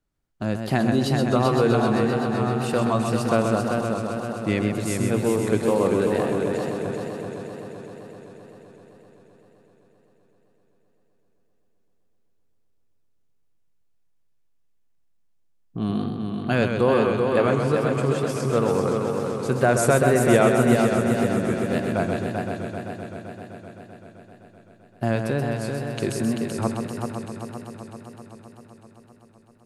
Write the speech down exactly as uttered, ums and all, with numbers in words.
Evet, kendi içine daha böyle hani bir şey olmaz ister zaten diyebilirsin ve bu kötü olabilir yani. Hmm, evet, doğru. doğru. Ya ben zaten çok şey sıfır olarak. İşte dersler bile yardım yardım bence. Evet, evet, kesinlikle.